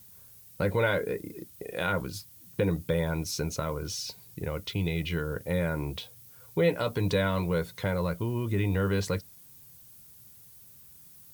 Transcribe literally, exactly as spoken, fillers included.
Like when I, I was been in bands since I was, you know, a teenager, and went up and down with kind of like, ooh, getting nervous, like